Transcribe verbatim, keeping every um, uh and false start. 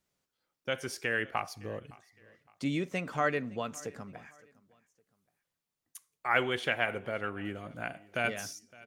That's a scary possibility. Do you think Harden wants to come back? I wish I had a better read on that. That's yeah.